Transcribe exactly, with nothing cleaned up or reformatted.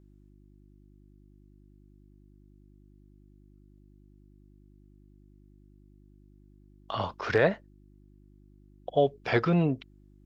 아, 그래? 어, 백은